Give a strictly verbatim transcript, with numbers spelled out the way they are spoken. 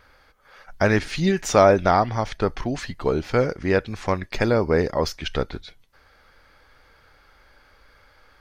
Eine Vielzahl namhafter Profigolfer werden von Callaway ausgestattet.